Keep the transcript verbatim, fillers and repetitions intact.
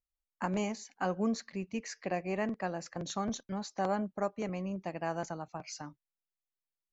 A més, alguns crítics cregueren que les cançons no estaven pròpiament integrades a la farsa.